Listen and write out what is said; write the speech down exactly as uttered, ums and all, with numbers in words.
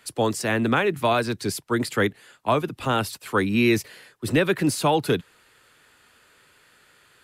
sponsor and the main advisor to Spring Street over the past three years, was never consulted.